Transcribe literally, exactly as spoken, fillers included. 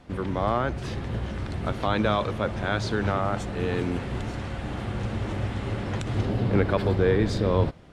Vermont. I find out if I pass or not in in a couple days, so